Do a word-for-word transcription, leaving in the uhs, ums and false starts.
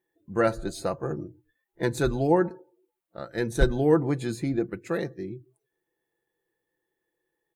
breast at supper, and said, Lord, uh, and said, Lord, which is he that betrayeth thee?